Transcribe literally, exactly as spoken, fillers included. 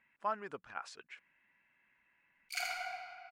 Find me the passage.